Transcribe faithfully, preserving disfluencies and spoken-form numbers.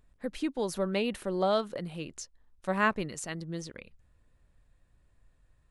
Her pupils were made for love and hate, for happiness and misery.